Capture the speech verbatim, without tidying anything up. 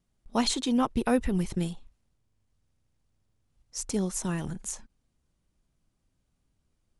Why should you not be open with me? Still silence.